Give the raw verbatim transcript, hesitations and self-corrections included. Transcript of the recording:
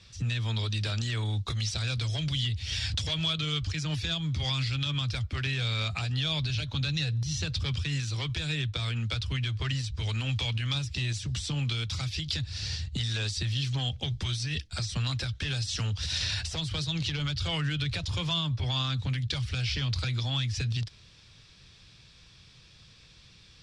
Né vendredi dernier au commissariat de Rambouillet. Trois mois de prison ferme pour un jeune homme interpellé à Niort, déjà condamné à dix-sept reprises, repéré par une patrouille de police pour non-port du masque et soupçon de trafic. Il s'est vivement opposé à son interpellation. cent soixante kilomètres heure au lieu de quatre-vingts pour un conducteur flashé en très grand excès de vitesse.